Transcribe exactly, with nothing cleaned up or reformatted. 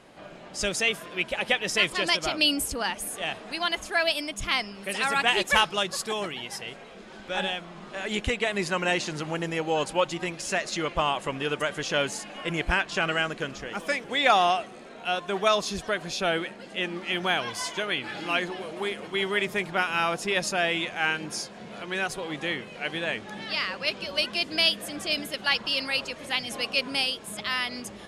So safe. We, I kept it safe. That's just how much about. It means to us. Yeah. We want to throw it in the Thames. Because it's a better tabloid story, you see. But um, uh, you keep getting these nominations and winning the awards. What do you think sets you apart from the other breakfast shows in your patch and around the country? I think we are uh, the Welsh's breakfast show in, in Wales. Do you know what I mean? Like we we really think about our T S A, and I mean that's what we do every day. Yeah, we're good, we're good mates in terms of like being radio presenters. We're good mates, and